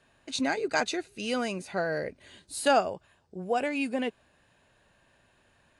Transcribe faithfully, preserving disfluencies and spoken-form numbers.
Now you got your feelings hurt. So what are you going to